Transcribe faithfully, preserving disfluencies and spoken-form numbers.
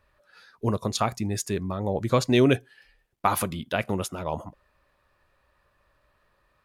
under kontrakt de næste mange år. Vi kan også nævne, bare fordi der er ikke nogen, der snakker om ham,